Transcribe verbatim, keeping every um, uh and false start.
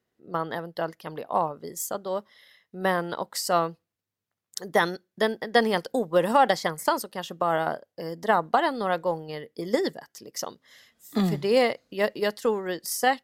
man eventuellt kan bli avvisad då. Men också den, den, den helt oerhörda känslan som kanske bara eh, drabbar en några gånger i livet. Liksom. Mm. För det, jag, jag tror säkert